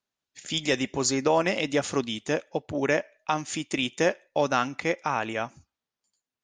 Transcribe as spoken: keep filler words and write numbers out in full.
Figlia di Poseidone e di Afrodite, oppure Anfitrite od anche Alia.